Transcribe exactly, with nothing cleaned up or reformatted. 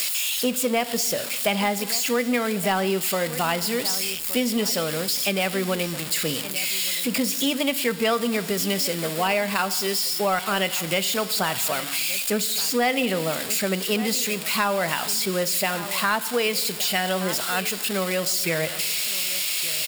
It's an episode that has extraordinary value for advisors, business owners, and everyone in between. Because even if you're building your business in the wirehouses or on a traditional platform, there's plenty to learn from an industry powerhouse who has found pathways to channel his entrepreneurial spirit